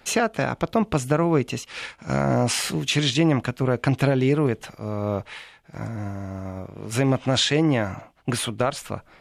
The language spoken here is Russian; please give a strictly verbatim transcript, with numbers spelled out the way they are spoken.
Десятое, а потом поздоровайтесь э, с учреждением, которое контролирует э, э, взаимоотношения государства